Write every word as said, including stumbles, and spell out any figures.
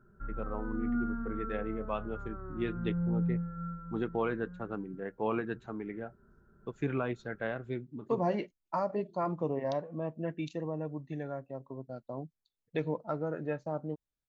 कर रहा हूँ नीट के पेपर की तैयारी के बाद में फिर ये देखूंगा कि मुझे कॉलेज अच्छा सा मिल जाए। कॉलेज अच्छा मिल गया तो फिर लाइफ सेट है यार, फिर तो मतलब। भाई आप एक काम करो यार, मैं अपना टीचर वाला बुद्धि लगा के आपको बताता हूँ। देखो, अगर जैसा आपने